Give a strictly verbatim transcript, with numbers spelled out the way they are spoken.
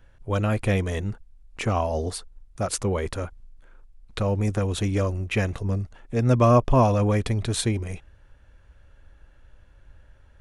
When I came in, Charles, that's the waiter, told me there was a young gentleman in the bar parlour waiting to see me.